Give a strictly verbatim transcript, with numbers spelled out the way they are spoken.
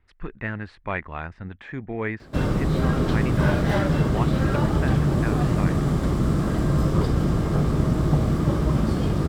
put down his spyglass, and the two boys hitched on Tiny Dog and watched the fence out of sight.